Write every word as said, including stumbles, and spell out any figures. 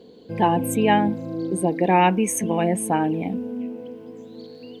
Tacija zagrabi svoje sanje.